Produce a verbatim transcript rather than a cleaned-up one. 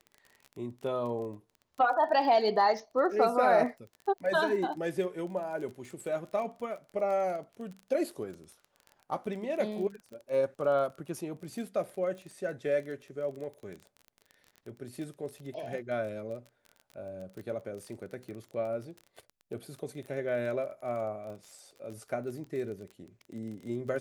Então... Volta pra realidade, por favor. Exato. Mas aí, mas eu, eu malho, eu puxo o ferro e tal, pra, pra, por três coisas. A primeira hum. coisa é pra... Porque assim, eu preciso estar forte se a Jagger tiver alguma coisa. Eu preciso conseguir é. carregar ela, é, porque ela pesa cinquenta quilos quase. Eu preciso conseguir carregar ela as, as escadas inteiras aqui. E, e em